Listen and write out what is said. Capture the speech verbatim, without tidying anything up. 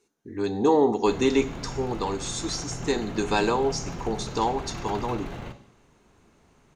Le nombre d'électrons dans le sous-système de valence est constante pendant les